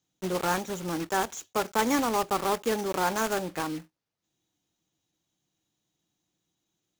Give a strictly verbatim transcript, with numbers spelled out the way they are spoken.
andorrans esmentats pertanyen a la parròquia andorrana d'Encamp.